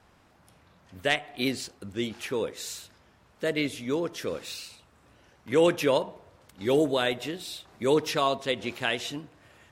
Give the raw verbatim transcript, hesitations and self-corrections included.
That is the choice. That is your choice. Your job, your wages, your child's education,